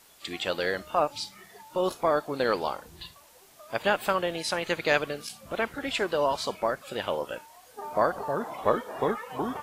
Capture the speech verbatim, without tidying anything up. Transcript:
to each other, and pups both bark when they're alarmed. I've not found any scientific evidence, but I'm pretty sure they'll also bark for the hell of it. Bark, bark, bark, bark, bark.